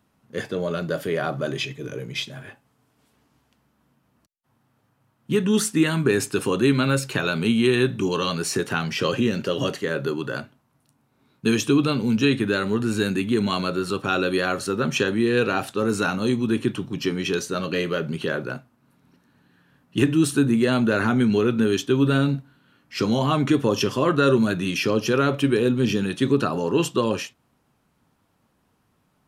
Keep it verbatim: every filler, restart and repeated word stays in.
احتمالاً دفعه اولشه که داره میشنوه. یه دوستی هم به استفاده من از کلمه دوران ستمشاهی انتقاد کرده بودن. نوشته بودن اونجایی که در مورد زندگی محمد رضا پهلوی حرف زدم شبیه رفتار زنایی بوده که تو کوچه میشستن و غیبت میکردن. یه دوست دیگه هم در همین مورد نوشته بودن شما هم که پاچه خار در اومدی، شاه چه ربطی به علم ژنتیک و توارث داشت؟